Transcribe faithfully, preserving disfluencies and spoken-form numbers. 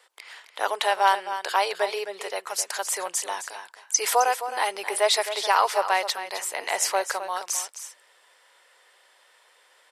Darunter waren drei Überlebende der Konzentrationslager. Sie forderten eine gesellschaftliche Aufarbeitung des N S-Völkermords.